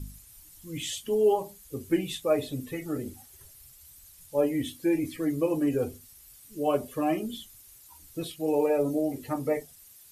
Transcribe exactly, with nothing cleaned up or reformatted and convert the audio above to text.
restore the B-space integrity. I use thirty-three millimeter wide frames. This will allow them all to come back